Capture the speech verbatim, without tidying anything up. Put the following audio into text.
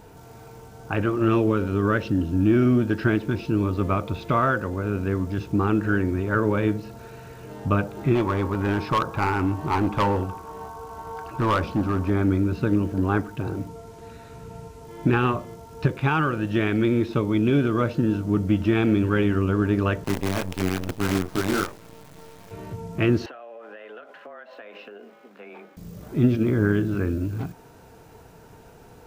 I don't know whether the Russians knew the transmission was about to start or whether they were just monitoring the airwaves. But anyway, within a short time, I'm told, the Russians were jamming the signal from Lampertheim. Now, to counter the jamming, so we knew the Russians would be jamming Radio Liberty like they had jammed Radio Free Europe. And so they looked for a station. The engineers and